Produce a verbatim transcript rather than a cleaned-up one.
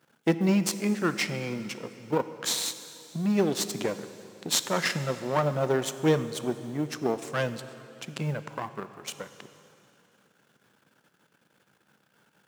It needs interchange of books, meals together, discussion of one another's whims with mutual friends to gain a proper perspective.